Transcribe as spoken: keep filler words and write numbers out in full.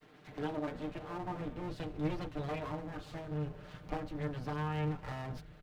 In other words, you can already use, it, use it to lay over certain parts of your design as